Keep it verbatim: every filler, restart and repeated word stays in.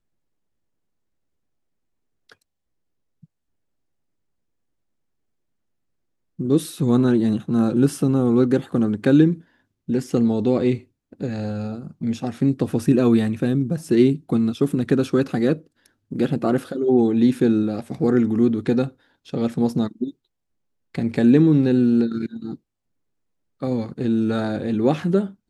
بص، هو انا يعني احنا لسه انا والواد جرح كنا بنتكلم. لسه الموضوع ايه، آه مش عارفين التفاصيل قوي يعني، فاهم؟ بس ايه، كنا شفنا كده شوية حاجات. جرح انت عارف خاله ليه في ال- في حوار الجلود وكده، شغال في مصنع جلود. كان كلمه ان ال اه ال الواحدة